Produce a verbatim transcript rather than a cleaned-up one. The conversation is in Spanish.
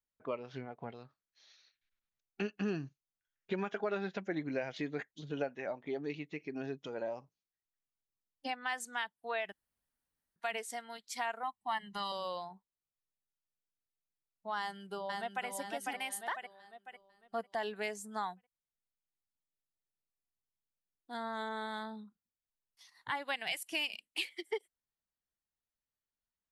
Me acuerdo, sí me acuerdo. ¿Qué más te acuerdas de esta película? Así re- resultante, aunque ya me dijiste que no es de tu agrado. ¿Qué más me acuerdo? Parece muy charro cuando, cuando me parece que es en esta, o tal vez no. Ah, ay, bueno, es que